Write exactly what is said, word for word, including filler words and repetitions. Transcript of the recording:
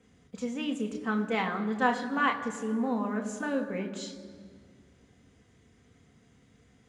It is easy to come down, and I should like to see more of Slowbridge."